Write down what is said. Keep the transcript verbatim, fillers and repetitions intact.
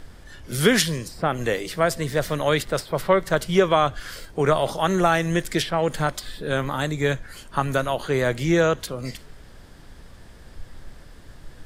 Vision Sunday. Ich weiß nicht, wer von euch das verfolgt hat, hier war oder auch online mitgeschaut hat. Ähm, einige haben dann auch reagiert und